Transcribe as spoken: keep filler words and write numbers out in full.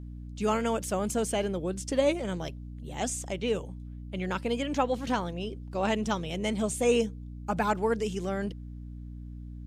do you want to know what so-and-so said in the woods today? And I'm like, yes, I do. And you're not going to get in trouble for telling me. Go ahead and tell me. And then he'll say a bad word that he learned.